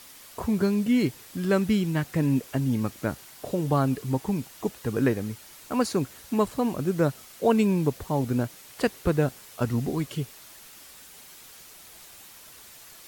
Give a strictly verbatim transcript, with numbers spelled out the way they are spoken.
ꯈꯨꯡꯒꯪꯒꯤ ꯂꯝꯕꯤ ꯅꯥꯀꯟ ꯑꯅꯤꯃꯛꯇ ꯈꯣꯡꯕꯥꯟ ꯃꯈꯨꯝ ꯀꯨꯞꯇꯕ ꯂꯩꯔꯝꯃꯤ ꯑꯃꯁꯨꯡ ꯃꯐꯝ ꯑꯗꯨꯗ ꯑꯣꯅꯤꯡꯕ ꯐꯥꯎꯗꯨꯅ ꯆꯠꯄꯗ ꯑꯔꯨꯕ ꯑꯣꯏꯈꯤ꯫